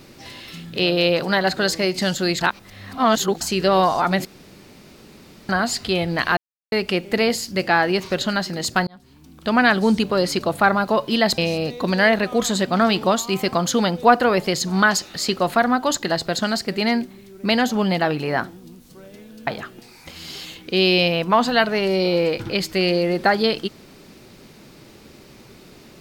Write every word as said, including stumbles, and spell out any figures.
Eh, una de las cosas que ha dicho en su discurso ha sido a mencionar quien ha dicho que tres de cada diez personas en España toman algún tipo de psicofármaco y las eh, con menores recursos económicos, dice, consumen cuatro veces más psicofármacos que las personas que tienen menos vulnerabilidad. Vaya. Eh, vamos a hablar de este detalle y